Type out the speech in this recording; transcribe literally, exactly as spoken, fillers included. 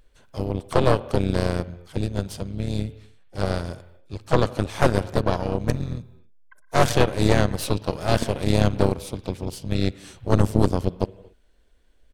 أو القلق خلينا نسميه آه القلق الحذر تبعه من آخر أيام السلطة وآخر أيام دور السلطة الفلسطينية ونفوذها في الضبط.